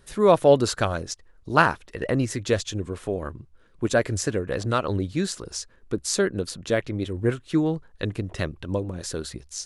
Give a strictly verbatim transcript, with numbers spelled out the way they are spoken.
threw off all disguise, laughed at any suggestion of reform, which I considered as not only useless, but certain of subjecting me to ridicule and contempt among my associates.